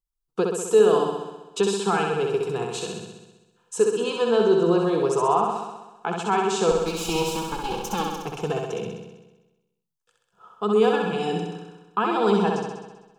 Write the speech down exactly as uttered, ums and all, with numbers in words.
but still just trying to make a connection. So even though the delivery was off, I tried to show appreciation for the attempt at connecting. On the other hand, I only had to